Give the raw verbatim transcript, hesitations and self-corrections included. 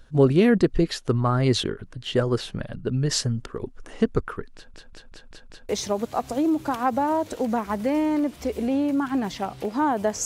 Molière depicts the miser, the jealous man, the misanthrope, the hypocrite. اشرب تقطعيه مكعبات وبعدين بتقليه مع نشا، وهذا